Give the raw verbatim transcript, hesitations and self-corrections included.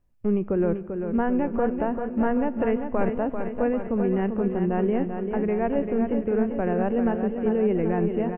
Unicolor. Manga corta, manga tres cuartas, puedes combinar con sandalias, agregarles un cinturón para darle más estilo y elegancia,